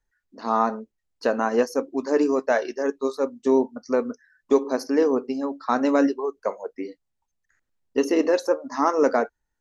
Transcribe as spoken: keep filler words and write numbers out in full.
धान, चना, यह सब उधर ही होता है। इधर तो सब जो मतलब जो फसलें होती हैं वो खाने वाली बहुत कम होती है। जैसे इधर सब धान लगाते